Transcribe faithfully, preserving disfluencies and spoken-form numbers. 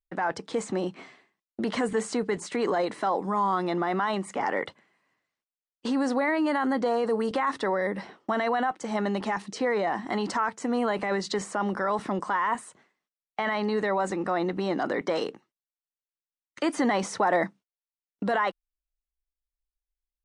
about to kiss me, because the stupid streetlight felt wrong and my mind scattered. He was wearing it on the day the week afterward, when I went up to him in the cafeteria, and he talked to me like I was just some girl from class, and I knew there wasn't going to be another date. It's a nice sweater, but I